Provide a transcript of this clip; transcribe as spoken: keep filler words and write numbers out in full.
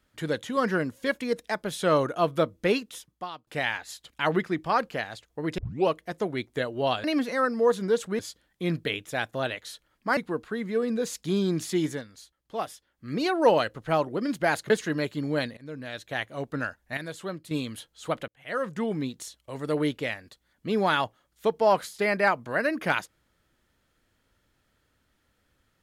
to the two hundred fiftieth episode of the Bates Bobcast, our weekly podcast where we take a look at the week that was. My name is Aaron Morris, and this week's in Bates Athletics. My week we're previewing the skiing seasons. Plus, Mia Roy propelled women's basketball history-making win in their NESCAC opener, and the swim teams swept a pair of dual meets over the weekend. Meanwhile, football standout Brennan Costa